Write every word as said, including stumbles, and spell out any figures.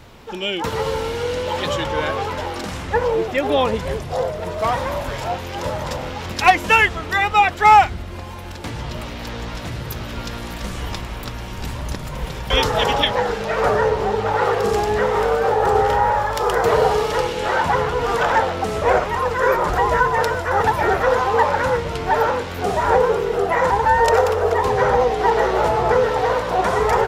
To move. Get through to that. He's still going. He's, he's fine. Hey, Stephen, grab my truck! Be careful.